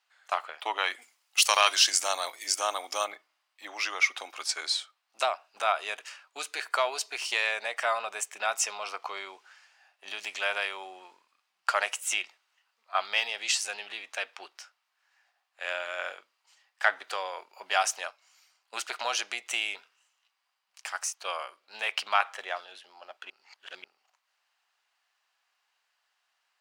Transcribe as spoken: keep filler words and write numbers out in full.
Tako je. Toga šta radiš iz dana, iz dana u dan i uživaš u tom procesu. Da, da, jer uspjeh kao uspjeh je neka ono destinacija možda koju ljudi gledaju kao neki cilj, a meni je više zanimljivi taj put. E, kak bi to objasnio? Uspjeh može biti, kak si to, neki materijalni, uzmimo na primjer,